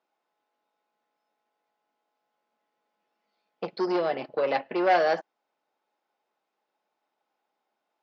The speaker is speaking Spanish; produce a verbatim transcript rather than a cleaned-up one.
Estudió en escuelas privadas